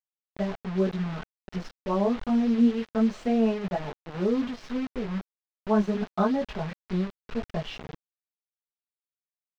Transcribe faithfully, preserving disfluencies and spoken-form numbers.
That would not disqualify me from saying that road sweeping was an unattractive profession.